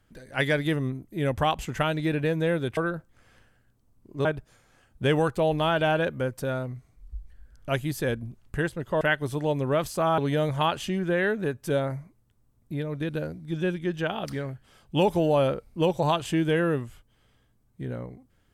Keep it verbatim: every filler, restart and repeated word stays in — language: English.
I got to give him, you know, props for trying to get it in there. The charter, they worked all night at it, but um, like you said, Pierce McCarthy track was a little on the rough side. A little young hot shoe there that, uh, you know, did a did a good job. You know, local uh, local hot shoe there of, you know,